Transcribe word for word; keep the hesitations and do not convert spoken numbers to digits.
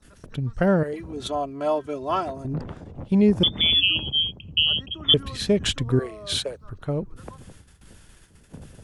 Captain Perry was on Melville Island, he knew that fifty-six degrees, said Procope.